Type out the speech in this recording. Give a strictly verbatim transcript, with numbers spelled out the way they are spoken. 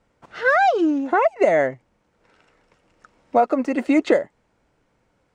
Hi! Hi there! Welcome to the future.